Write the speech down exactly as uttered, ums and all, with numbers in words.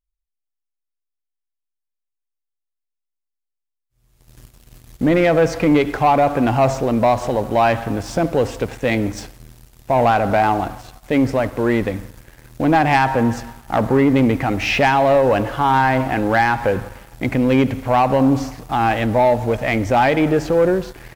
Many of us can get caught up in the hustle and bustle of life, and the simplest of things fall out of balance. Things like breathing. When that happens, our breathing becomes shallow and high and rapid and can lead to problems uh, involved with anxiety disorders